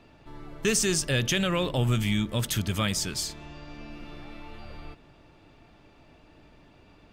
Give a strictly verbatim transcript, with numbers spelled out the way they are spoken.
This is a general overview of two devices.